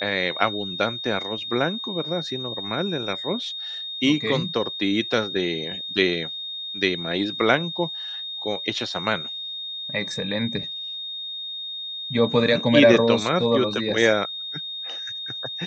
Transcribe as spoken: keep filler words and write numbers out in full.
eh, abundante arroz blanco, ¿verdad? Así normal el arroz, y okay. con tortillitas de, de, de maíz blanco con, hechas a mano. Excelente. Yo podría comer y de arroz tomate, todos yo los te días. Voy a...